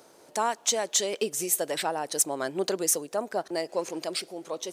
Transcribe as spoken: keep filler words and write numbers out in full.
ceea ce există deja la acest moment. Nu trebuie să uităm că ne confruntăm și cu un proces